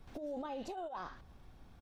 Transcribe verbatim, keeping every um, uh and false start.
กูไม่เชื่อ